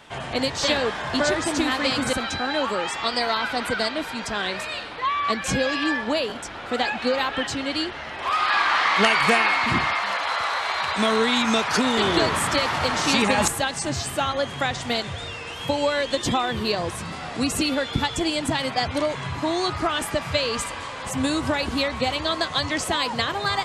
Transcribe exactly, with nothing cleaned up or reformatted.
And it showed. Each of the two having some turnovers on their offensive end a few times until you wait for that good opportunity. Like that. Marie McCool. Good stick, and she's she been such a solid freshman for the Tar Heels. We see her cut to the inside of that little pull across the face. Move right here, getting on the underside. Not a lot of